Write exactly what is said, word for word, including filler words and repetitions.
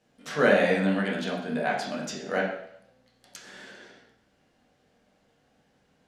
pray, and then we're going to jump into Acts one and two, right?